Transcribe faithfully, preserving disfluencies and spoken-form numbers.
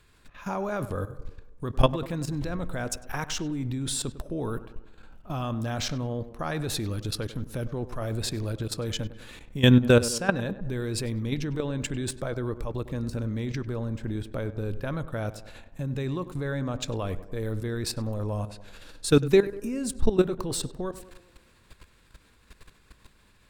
However, Republicans and Democrats actually do support um, national privacy legislation, federal privacy legislation. In the Senate, there is a major bill introduced by the Republicans and a major bill introduced by the Democrats, and they look very much alike. They are very similar laws. So there is political support